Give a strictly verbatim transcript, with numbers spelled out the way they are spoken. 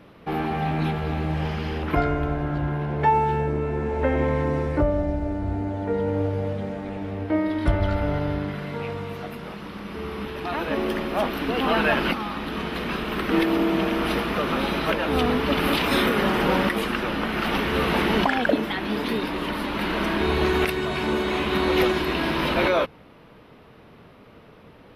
那个。